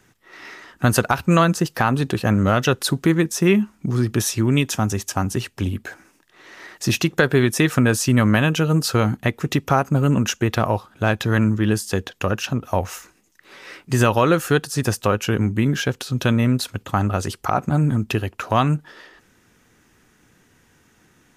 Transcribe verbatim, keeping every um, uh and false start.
neunzehnhundertachtundneunzig kam sie durch einen Merger zu P W C, wo sie bis Juni zwanzig zwanzig blieb. Sie stieg bei P W C von der Senior Managerin zur Equity-Partnerin und später auch Leiterin Real Estate Deutschland auf. In dieser Rolle führte sie das deutsche Immobiliengeschäft des Unternehmens mit dreiunddreißig Partnern und Direktoren